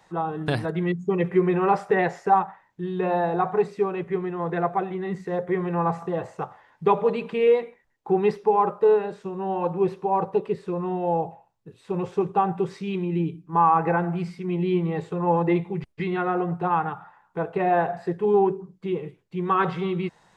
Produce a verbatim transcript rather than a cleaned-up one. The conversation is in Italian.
la, Eh, la dimensione è più o meno la stessa, il- la pressione più o meno della pallina in sé è più o meno la stessa. Dopodiché, come sport, sono due sport che sono, sono soltanto simili, ma a grandissime linee, sono dei cugini alla lontana, perché se tu ti, ti immagini